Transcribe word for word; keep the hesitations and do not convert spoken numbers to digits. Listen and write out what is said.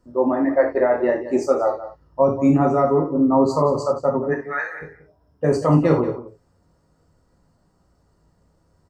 दो महीने का किराया दिया इक्कीस हजार और तीन हजार नौ सौ सत्तर रुपये टेस्ट हम के हुए।